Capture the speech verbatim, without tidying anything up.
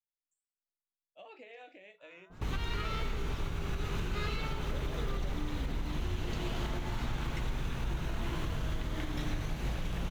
OK OK， 哎。